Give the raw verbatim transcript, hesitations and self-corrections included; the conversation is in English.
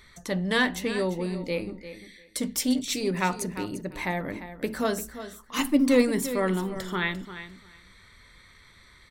to nurture your wounding, to teach you how to be the parent, because I've been doing this for a long time.